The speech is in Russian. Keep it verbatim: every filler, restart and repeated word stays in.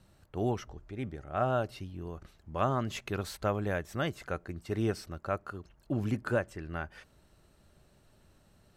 картошку, перебирать ее, баночки расставлять. Знаете, как интересно, как увлекательно.